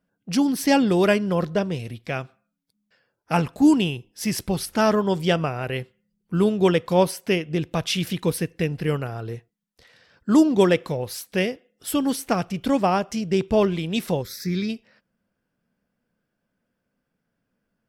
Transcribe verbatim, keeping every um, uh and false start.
giunse allora in Nord America. Alcuni si spostarono via mare, lungo le coste del Pacifico settentrionale. Lungo le coste sono stati trovati dei pollini fossili